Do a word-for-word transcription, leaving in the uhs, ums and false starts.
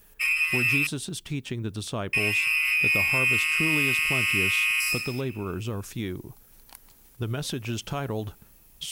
where Jesus is teaching the disciples that the harvest truly is plenteous, but the laborers are few. The message is titled,